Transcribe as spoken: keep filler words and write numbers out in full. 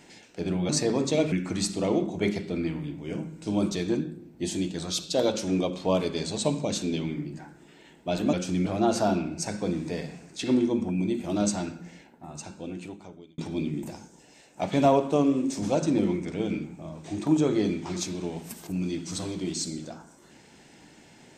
베드로가 세 번째가 그리스도라고 고백했던 내용이고요. 두 번째는 예수님께서 십자가 죽음과 부활에 대해서 선포하신 내용입니다. 마지막 주님 변화산 사건인데 지금 읽은 본문이 변화산 사건을 기록하고 있는 부분입니다. 앞에 나왔던 두 가지 내용들은 공통적인 방식으로 본문이 구성이 되어 있습니다.